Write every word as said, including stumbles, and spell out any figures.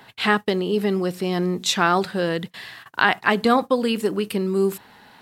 happen even within childhood. I, I don't believe that we can move